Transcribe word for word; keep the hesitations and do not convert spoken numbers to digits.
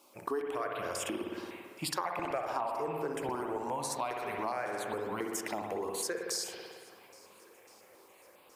Great podcast, too. He's talking about how inventory will most likely rise when rates come below six.